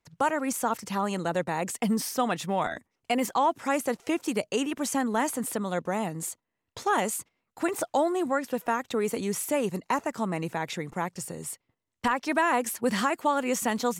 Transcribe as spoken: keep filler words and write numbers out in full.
buttery soft Italian leather bags, and so much more. And is all priced at fifty to eighty percent less than similar brands. Plus, Quince only works with factories that use safe and ethical manufacturing practices. Pack your bags with high-quality essentials